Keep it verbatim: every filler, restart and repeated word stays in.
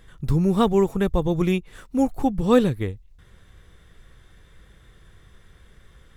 ধুমুহা-বৰষুণে পাব বুলি মোৰ খুব ভয় লাগে।